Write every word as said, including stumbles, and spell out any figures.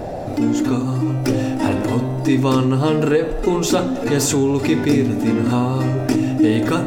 Hän otti vanhan reppunsa ja sulki pirtin haan. Ei